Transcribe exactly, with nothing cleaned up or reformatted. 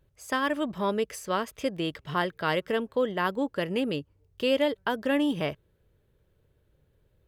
सार्वभौमिक स्वास्थ्य देखभाल कार्यक्रम को लागू करने में केरल अग्रणी है।